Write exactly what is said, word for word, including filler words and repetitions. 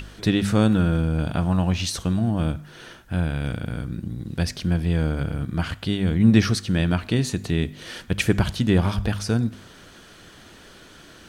Téléphone euh, avant l'enregistrement, euh, euh, bah, ce qui m'avait euh, marqué, une des choses qui m'avait marqué, c'était bah, tu fais partie des rares personnes